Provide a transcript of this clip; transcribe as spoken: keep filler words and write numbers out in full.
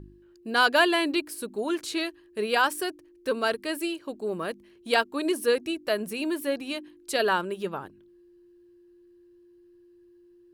ناگالینڈٕکۍ سکوٗل چھِ ریاست تہٕ مرکزی حکومت یا کُنہِ ذٲتی تنظیٖمہِ ذٔریعہٕ چلاونہٕ یِوان۔